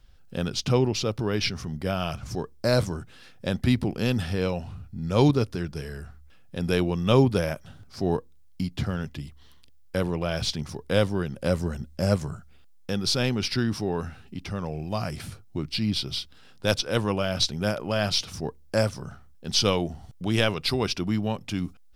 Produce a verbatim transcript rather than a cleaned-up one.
and it's total separation from God forever. And people in hell know that they're there, and they will know that for eternity, everlasting, forever and ever and ever. And the same is true for eternal life with Jesus. That's everlasting. That lasts forever. And so we have a choice. Do we want to